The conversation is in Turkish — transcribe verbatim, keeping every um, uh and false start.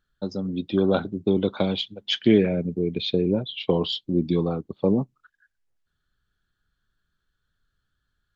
Bazen videolarda da öyle karşıma çıkıyor yani böyle şeyler. Shorts videolarda falan.